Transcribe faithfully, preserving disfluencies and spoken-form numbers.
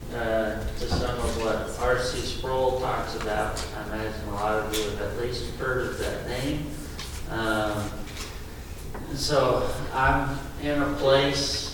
uh, to some of what R C Sproul talks about. I imagine a lot of you have at least heard of that name. Um, so I'm in a place